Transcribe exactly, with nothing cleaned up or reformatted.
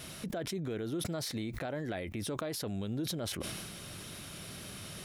ताची गरजूच नासली कारण लायटीचो कांय संबंदूच नासलो.